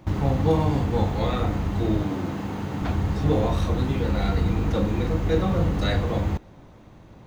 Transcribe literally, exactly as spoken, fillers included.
เขาก็บอกว่ากูเขาบอกว่าเขาไม่มีเวลาอะไรอย่างนี้แต่มึงไม่ต้องไม่ต้องไปสนใจเขาหรอก